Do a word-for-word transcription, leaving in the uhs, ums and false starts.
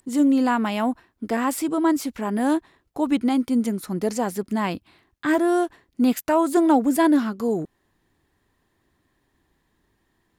जोंनि लामायाव गासैबो मानसिफ्रानो क'भिड नाइनटिनजों सन्देरजाजोबनाय आरो नेक्स्टआव जोंनावबो जानो हागौ।